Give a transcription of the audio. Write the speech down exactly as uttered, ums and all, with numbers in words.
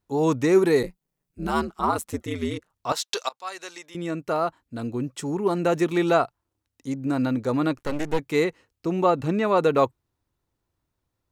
ಓ ದೇವ್ರೇ! ನಾನ್ ಆ ಸ್ಥಿತಿಲಿ ಅಷ್ಟ್ ಅಪಾಯ್ದಲ್ಲಿದೀನಿ ಅಂತ ನಂಗೊಂಚೂರೂ ಅಂದಾಜಿರ್ಲಿಲ್ಲ. ಇದ್ನ ನನ್ ಗಮನಕ್ ತಂದಿದ್ದಕ್ಕೆ ತುಂಬಾ ಧನ್ಯವಾದ ಡಾಕ್.